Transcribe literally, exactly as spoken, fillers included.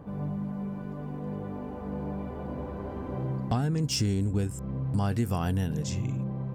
I am in tune with my divine energy.